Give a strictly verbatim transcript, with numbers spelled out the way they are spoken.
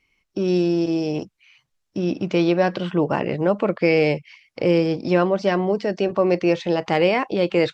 y, y- y te lleve a otros lugares, ¿no? Porque eh, llevamos ya mucho tiempo metidos en la tarea y hay que